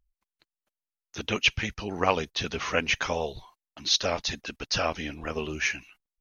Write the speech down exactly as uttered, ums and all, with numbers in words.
The Dutch people rallied to the French call and started the Batavian Revolution.